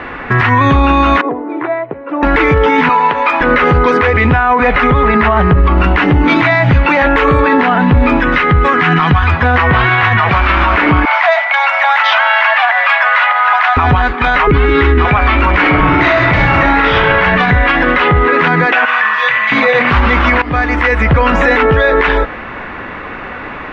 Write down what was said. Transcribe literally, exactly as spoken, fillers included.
Cause baby now we are two in one. Yeah, we are two in one. Oh, I want, I want, I want, I want. I want, I want, I want. Yeah, Nicky Wambali says he concentrate.